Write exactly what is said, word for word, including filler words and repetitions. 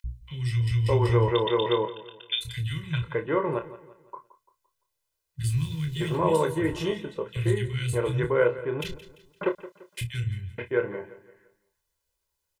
Уже, уже, уже. Уже, уже, уже, уже. Каскадерно? Каскадерно? Без малого девять, Без малого девять месяцев, чей, не разгибая спины, в ферме.